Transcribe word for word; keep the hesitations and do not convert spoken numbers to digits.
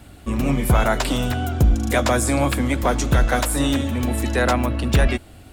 Imú mi farakin, gabazinho wọ́n fi mí pajú kàkàtín, ni mo fi tẹra mọ́ kí n jáde.